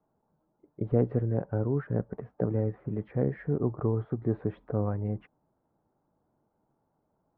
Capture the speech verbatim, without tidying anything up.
Ядерное оружие представляет величайшую угрозу для существования человечества.